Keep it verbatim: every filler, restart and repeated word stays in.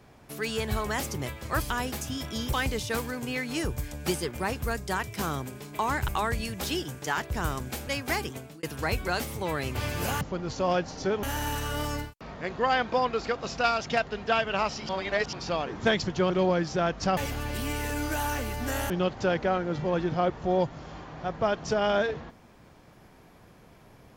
Free in-home estimate or I T E. Find a showroom near you. Visit right rug dot com. R R U G dot com. Stay ready with Right Rug Flooring. When the sides settle. And Graham Bond has got the Stars captain David Hussey smiling an edging side. Thanks for joining. Always uh, tough. Right not uh, going as well as you'd hope for, uh, but. Uh,